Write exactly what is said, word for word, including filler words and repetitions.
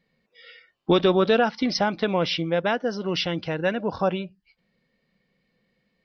بدو بدو رفتیم سمت ماشین و بعد از روشن کردن بخاری